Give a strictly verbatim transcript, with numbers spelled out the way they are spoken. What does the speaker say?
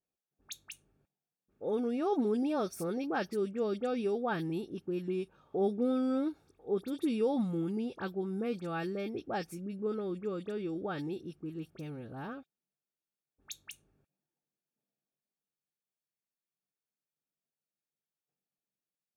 Oòrùn yóò mú ní ọ̀sán nígbà tí ojú ọjọ́ yóò wà ní ìpele ogúnrún. Òtútù yóò mú ní aago mẹ́jọ alẹ́ nígbà tí gbígbóná ojú ọjọ́ yóò wà ní ìpele kẹrìnlá.